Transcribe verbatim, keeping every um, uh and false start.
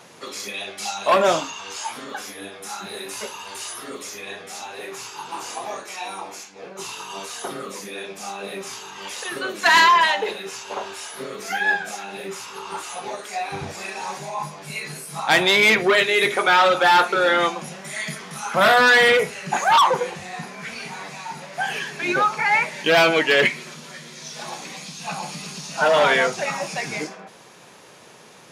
Oh no. This is bad. I need Whitney to come out of the bathroom. Hurry. Are you okay? Yeah, I'm okay. I love you. I'll tell you in a second.